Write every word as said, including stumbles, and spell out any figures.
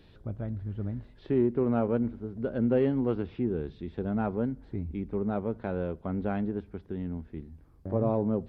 quatre anys més o menys? Sí, tornaven, en deien les eixides, i se n'anaven sí. I tornava cada quants anys i després tenien un fill. Eh? Però el meu